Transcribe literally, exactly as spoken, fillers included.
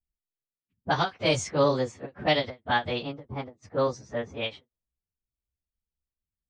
The Hockaday School is accredited by the Independent Schools Association.